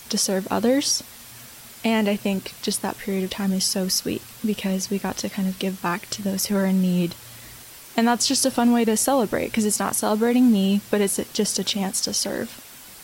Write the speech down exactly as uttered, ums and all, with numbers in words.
to serve others. And I think just that period of time is so sweet because we got to kind of give back to those who are in need. And that's just a fun way to celebrate because it's not celebrating me, but it's just a chance to serve.